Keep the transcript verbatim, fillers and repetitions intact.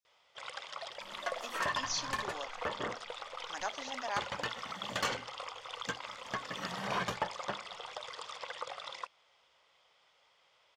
Ik ha ietsje bedoel, maar dat is een grap.